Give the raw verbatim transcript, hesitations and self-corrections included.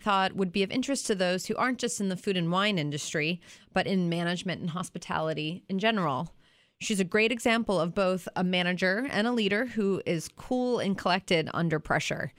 thought would be of interest to those who aren't just in the food and wine industry, but in management and hospitality in general. She's a great example of both a manager and a leader who is cool and collected under pressure.